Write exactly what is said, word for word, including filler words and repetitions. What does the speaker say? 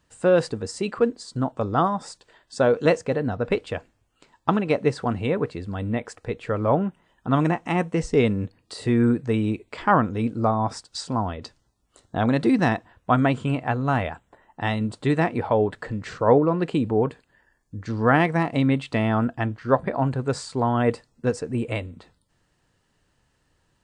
first of a sequence, not the last. So let's get another picture. I'm going to get this one here, which is my next picture along, and I'm going to add this in to the currently last slide. Now I'm going to do that by making it a layer. And to do that, you hold Control on the keyboard, drag that image down and drop it onto the slide that's at the end.